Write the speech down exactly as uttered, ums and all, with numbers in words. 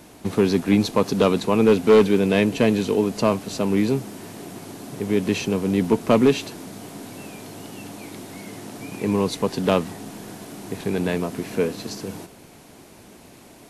For is a green-spotted dove. It's one of those birds where the name changes all the time for some reason. Every edition of a new book published. Emerald spotted dove. Definitely the name I prefer. It's just a